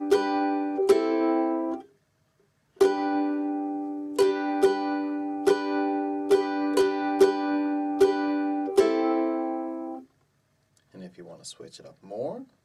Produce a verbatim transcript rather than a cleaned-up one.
And if you want to switch it up more,